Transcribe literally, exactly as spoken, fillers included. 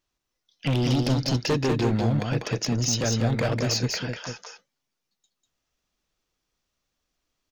L'identité des deux membres était initialement gardée secrète.